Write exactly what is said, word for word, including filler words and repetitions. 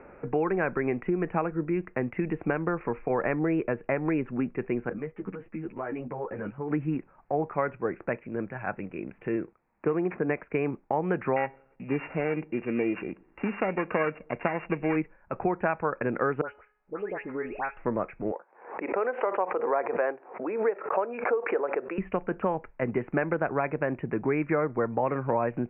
Boarding, I bring in two Metallic Rebuke and two Dismember for four Emery, as Emery is weak to things like Mystical Dispute, Lightning Bolt, and Unholy Heat, all cards we're expecting them to have in games too. Going into the next game, on the draw, this hand is amazing. Two sideboard cards, a Talisman of Void, a Core Tapper, and an Urza. Nobody actually really asked for much more. The opponent starts off with a Ragavan. We rip Cornucopia like a beast off the top and dismember that Ragavan to the graveyard where Modern Horizons